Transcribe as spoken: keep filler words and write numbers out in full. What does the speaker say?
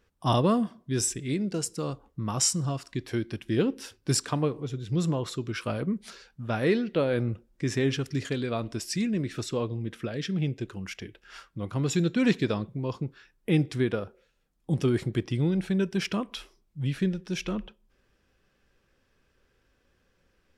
Aber wir sehen, dass da massenhaft getötet wird. Das kann man, also das muss man auch so beschreiben, weil da ein gesellschaftlich relevantes Ziel, nämlich Versorgung mit Fleisch, im Hintergrund steht. Und dann kann man sich natürlich Gedanken machen, entweder unter welchen Bedingungen findet das statt, wie findet das statt?